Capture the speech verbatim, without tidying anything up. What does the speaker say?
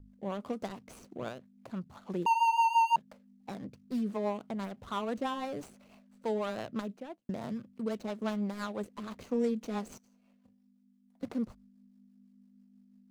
Oracle decks were complete and evil, and I apologize for my judgment, which I've learned now was actually just a complete